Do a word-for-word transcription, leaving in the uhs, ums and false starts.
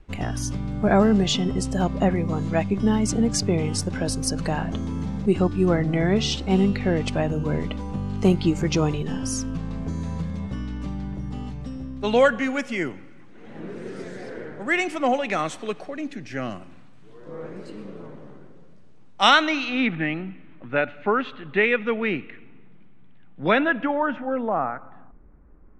podcast, where our mission is to help everyone recognize and experience the presence of God. We hope you are nourished and encouraged by the Word. Thank you for joining us. The Lord be with you. A reading from the Holy Gospel according to John. On the evening of that first day of the week, when the doors were locked,